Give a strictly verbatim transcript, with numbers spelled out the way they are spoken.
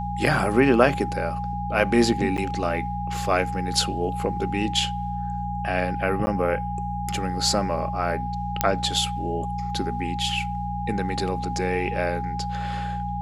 yeah, I really like it there. I basically lived like five minutes walk from the beach, and I remember during the summer I I just walk to the beach in the middle of the day, and